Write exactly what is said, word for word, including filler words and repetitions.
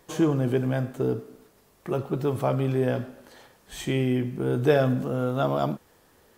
Și un eveniment plăcut în familie și de-aia am